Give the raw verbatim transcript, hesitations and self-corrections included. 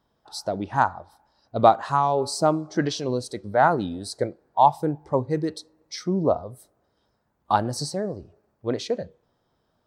that we have about how some traditionalistic values can often prohibit true love unnecessarily when it shouldn't.